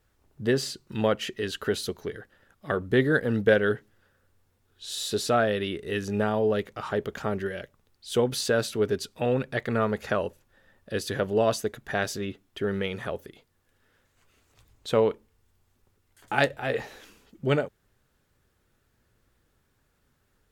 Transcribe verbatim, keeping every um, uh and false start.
This much is crystal clear. Our bigger and better society is now like a hypochondriac, so obsessed with its own economic health as to have lost the capacity to remain healthy. So, I, I, when I,